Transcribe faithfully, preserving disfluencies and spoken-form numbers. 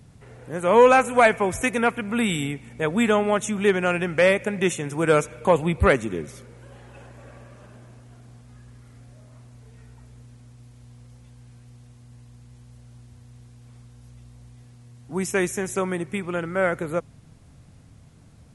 There's a whole lot of white folks sick enough to believe that we don't want you living under them bad conditions with us because we prejudiced. We say since so many people in America is up